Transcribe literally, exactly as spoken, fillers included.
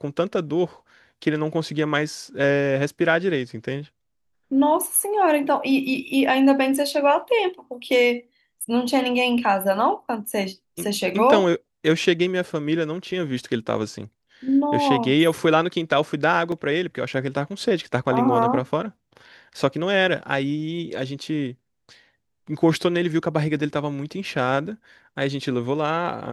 com tanta dor que ele não conseguia mais é, respirar direito, entende? Nossa senhora, então, e, e, e ainda bem que você chegou a tempo, porque não tinha ninguém em casa, não? Quando você, En- você Então, chegou? eu, eu cheguei, minha família não tinha visto que ele tava assim. Eu cheguei, eu Nossa, fui lá no quintal, fui dar água pra ele, porque eu achava que ele tava com sede, que tava com a linguona pra aham. fora. Só que não era. Aí a gente encostou nele, viu que a barriga dele tava muito inchada. Aí a gente levou lá,